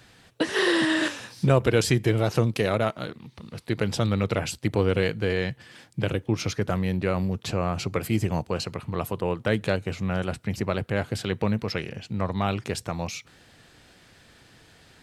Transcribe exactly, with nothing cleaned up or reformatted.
No, pero sí, tienes razón que ahora estoy pensando en otros tipos de, de, de recursos que también llevan mucha superficie, como puede ser, por ejemplo, la fotovoltaica, que es una de las principales pegas que se le pone. Pues oye, es normal que estamos